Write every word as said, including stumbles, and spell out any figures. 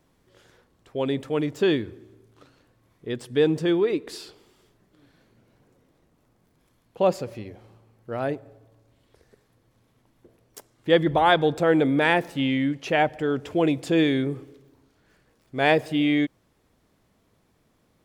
twenty twenty-two. It's been two weeks. Plus a few, right? If you have your Bible, turn to Matthew chapter twenty-two. Matthew